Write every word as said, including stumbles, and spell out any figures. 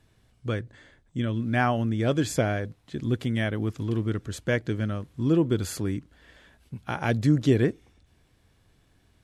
But, you know, now on the other side, looking at it with a little bit of perspective and a little bit of sleep, I, I do get it.